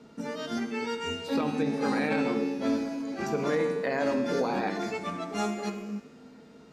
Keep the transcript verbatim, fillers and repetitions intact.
something from Adam to make Adam black.